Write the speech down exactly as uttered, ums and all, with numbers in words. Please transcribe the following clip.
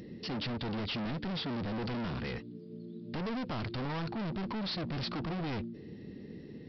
seicentodieci metri sul livello del mare, da dove partono alcuni percorsi per scoprire